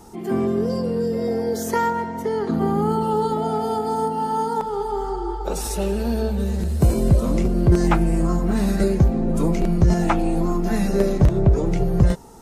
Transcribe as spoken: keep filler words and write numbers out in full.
तुम साथ हो असल में, तुम नहीं हो मेरे, तुम नहीं हो मेरे, तुम